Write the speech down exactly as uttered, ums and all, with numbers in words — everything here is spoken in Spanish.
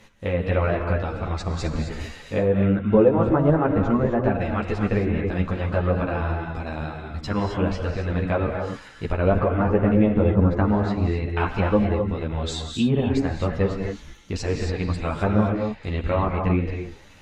Eh, te lo agradezco de todas formas, como siempre. Eh, volvemos mañana martes, nueve de la tarde, martes mi trading, también con Giancarlo para, para echar un ojo a la situación de mercado y para hablar con más detenimiento de cómo estamos y de hacia dónde podemos ir. Hasta entonces, ya sabéis que seguimos trabajando en el programa Mi Trading